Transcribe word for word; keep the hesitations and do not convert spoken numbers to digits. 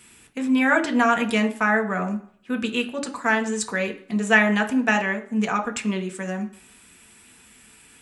If Nero did not again fire Rome, he would be equal to crimes as great and desire nothing better than the opportunity for them.